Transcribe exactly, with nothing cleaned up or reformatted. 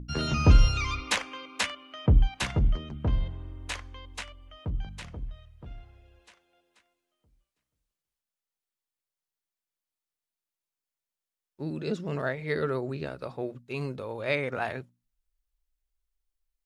Ooh, this one right here though, we got the whole thing though. Hey, like